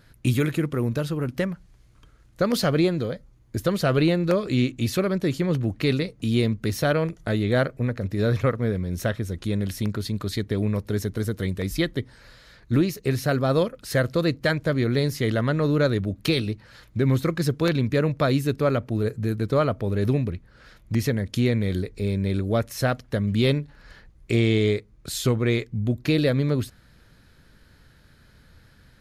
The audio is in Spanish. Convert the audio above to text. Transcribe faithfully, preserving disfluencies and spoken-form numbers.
Y yo le quiero preguntar sobre el tema. Estamos abriendo, ¿eh? Estamos abriendo y, y solamente dijimos Bukele y empezaron a llegar una cantidad enorme de mensajes aquí en el cinco cinco siete uno, uno tres, uno tres tres siete. Luis, El Salvador se hartó de tanta violencia y la mano dura de Bukele demostró que se puede limpiar un país de toda la, pudre, de, de toda la podredumbre. Dicen aquí en el, en el WhatsApp también eh, sobre Bukele. A mí me gusta.